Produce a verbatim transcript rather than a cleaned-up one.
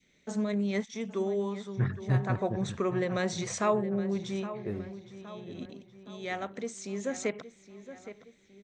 As manias de idoso, já tá com alguns problemas de saúde, Sei. e e ela precisa ser